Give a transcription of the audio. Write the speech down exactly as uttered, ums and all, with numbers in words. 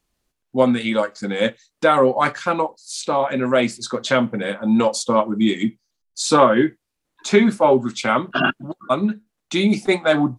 one that he likes in here. Daryl, I cannot start in a race that's got Champ in it and not start with you. So, twofold with Champ. One, do you think they will